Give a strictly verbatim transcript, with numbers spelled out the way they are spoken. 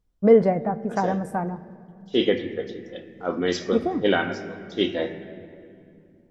मिल जाए ताकि अच्छा, सारा मसाला। ठीक है ठीक है ठीक है, अब मैं इसको ठीक है। हिलाना शुरू, ठीक है।